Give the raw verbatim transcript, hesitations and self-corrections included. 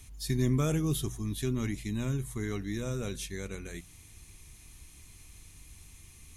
Sin embargo, su función original fue olvidada al llegar a la isla.